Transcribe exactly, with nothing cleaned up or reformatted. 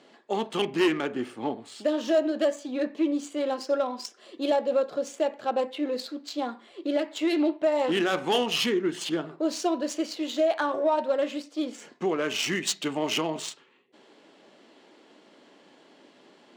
Entendez ma défense. D'un jeune audacieux, punissez l'insolence. Il a de votre sceptre abattu le soutien. Il a tué mon père. Il a vengé le sien. Au sang de ses sujets, un roi doit la justice. Pour la juste vengeance,